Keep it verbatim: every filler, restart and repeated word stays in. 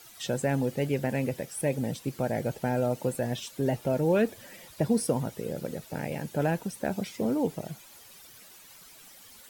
és az elmúlt egy évben rengeteg szegmens, iparágat, vállalkozást letarolt. Te huszonhat éve vagy a pályán. Találkoztál hasonlóval?